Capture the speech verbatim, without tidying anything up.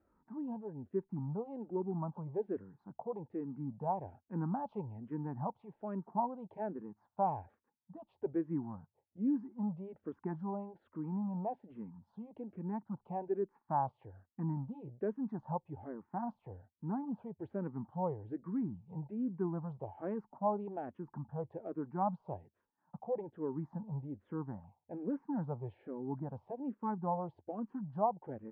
three hundred fifty million global monthly visitors, according to Indeed data, and a matching engine that helps you find quality candidates fast. Ditch the busy work. Use Indeed for scheduling, screening, and messaging so you can connect with candidates faster. And Indeed doesn't just help you hire faster. ninety-three percent of employers agree Indeed delivers the highest quality matches compared to other job sites, according to a recent Indeed survey. And listeners of this show will get a seventy-five dollars sponsored job credit